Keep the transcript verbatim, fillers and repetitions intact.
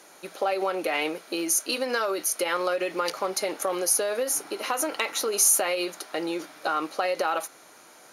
you play one game is, even though it's downloaded my content from the servers, it hasn't actually saved a new um, player data